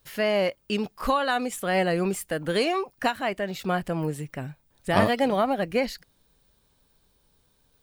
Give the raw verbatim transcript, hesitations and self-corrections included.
ואם כל עם ישראל היו מסתדרים, ככה הייתה נשמעת המוזיקה. זה היה רגע נורא מרגש.